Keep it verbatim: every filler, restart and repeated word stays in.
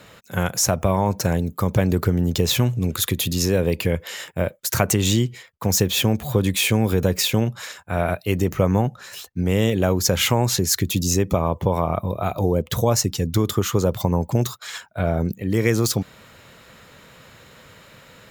euh, s'apparente à une campagne de communication. Donc, ce que tu disais avec euh, euh, stratégie, conception, production, rédaction euh, et déploiement. Mais là où ça change, c'est ce que tu disais par rapport à, à, au Web trois, c'est qu'il y a d'autres choses à prendre en compte. Euh, les réseaux sont